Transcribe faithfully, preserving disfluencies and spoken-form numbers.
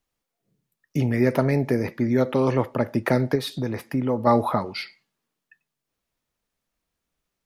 Inmediatamente despidió a todos los practicantes del estilo Bauhaus.